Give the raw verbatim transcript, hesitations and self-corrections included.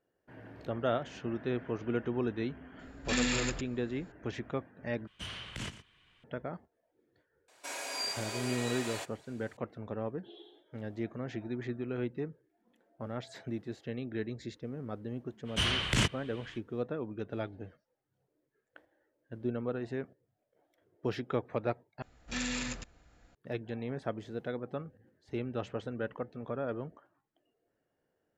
তো আমরা শুরুতে পোস্টগুলো একটু বলে দিই। প্রথম হলো ইংরেজি প্রশিক্ষক এক টাকা এবং নিয়ম অনুযায়ী দশ পার্সেন্ট ব্যাট কর্তন করা হবে। যে কোনো স্বীকৃত বিশ্ববিদ্যালয় হইতে অনার্স দ্বিতীয় শ্রেণী গ্রেডিং সিস্টেমে মাধ্যমিক উচ্চ মাধ্যমিক পয়েন্ট এবং শিক্ষকতায় অভিজ্ঞতা লাগবে। দুই নম্বর হয়েছে প্রশিক্ষক পদক একজন নিয়মে ছাব্বিশ হাজার টাকা বেতন, সেম দশ পার্সেন্ট ব্যাট কর্তন করা এবং